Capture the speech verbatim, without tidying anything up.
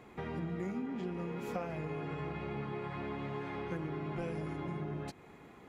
an angel on fire, and I'm begging.